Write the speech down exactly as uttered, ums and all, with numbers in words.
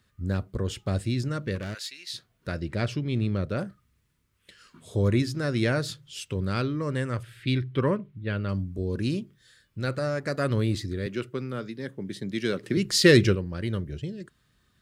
να προσπαθείς να περάσεις τα δικά σου μηνύματα χωρίς να διάς στον άλλον ένα φίλτρο για να μπορεί να τα κατανοήσει. Δηλαδή, ποιος μπορεί να δει την εκπομπή στην Digital τι βι, ξέρει και τον Μαρίνο ποιος είναι.